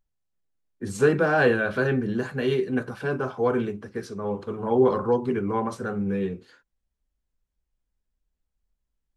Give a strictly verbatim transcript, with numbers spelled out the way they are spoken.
ازاي بقى يا فاهم اللي احنا ايه نتفادى حوار الانتكاسه دوت، ان هو الراجل اللي هو مثلا